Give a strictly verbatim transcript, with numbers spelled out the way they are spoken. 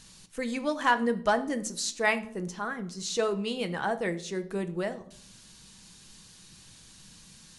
For you will have an abundance of strength and time to show me and others your goodwill.